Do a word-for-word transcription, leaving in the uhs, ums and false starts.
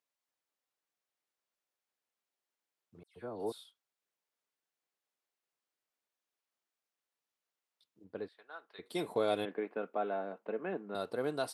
Mira vos, impresionante. ¿Quién juega en el Crystal Palace? Tremenda, tremenda